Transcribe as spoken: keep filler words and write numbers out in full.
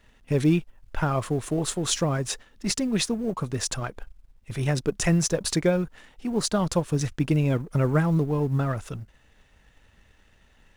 Heavy, powerful, forceful strides distinguish the walk of this type. If he has but ten steps to go, he will start off as if beginning a, an around-the-world marathon.